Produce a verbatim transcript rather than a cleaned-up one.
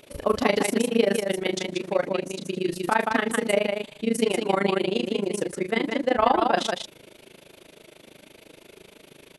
otitis media has been mentioned before. It needs to be used five times a day. Using it morning and evening is a preventive that all of us